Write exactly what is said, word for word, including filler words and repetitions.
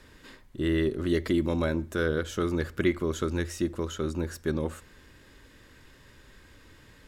І в який момент, що з них приквел, що з них сіквел, що з них спін-офф.